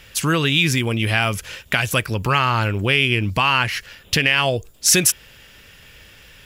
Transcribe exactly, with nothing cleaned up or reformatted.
It's really easy when you have guys like LeBron and Wade and Bosh to now, since